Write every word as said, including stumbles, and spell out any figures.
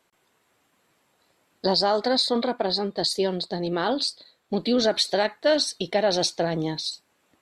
Les altres són representacions d'animals, motius abstractes i cares estranyes.